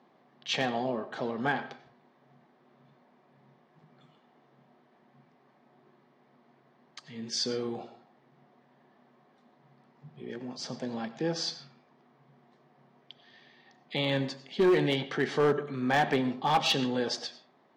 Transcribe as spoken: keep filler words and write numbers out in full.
channel or color map. And so maybe I want something like this. And here in the preferred mapping option list,